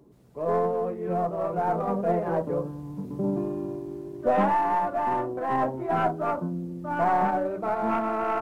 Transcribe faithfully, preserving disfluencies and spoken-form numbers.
Coño gago penacho, se ven preciosos, palmas.